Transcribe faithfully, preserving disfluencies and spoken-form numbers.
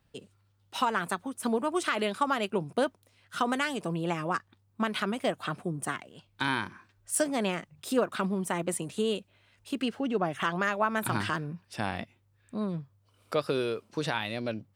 พอหลังจากสมมติว่าผู้ชายเดินเข้ามาในกลุ่มปุ๊บเขามานั่งอยู่ตรงนี้แล้วอ่ะมันทำให้เกิดความภูมิใจอ่าซึ่งอันเนี้ยคีย์เวิร์ดความภูมิใจเป็นสิ่งที่พี่ปีพูดอยู่บ่อยครั้งมากว่ามันสำคัญใช่อืมก็คือผู้ชายเนี่ยมัน